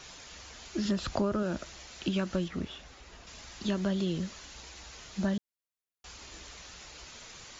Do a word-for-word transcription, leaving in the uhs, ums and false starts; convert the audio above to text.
За скорую я боюсь. Я болею. Болею.